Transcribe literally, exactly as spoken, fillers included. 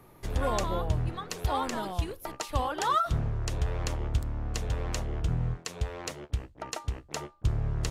Bravo. Your mum's so no. cute, a cholo.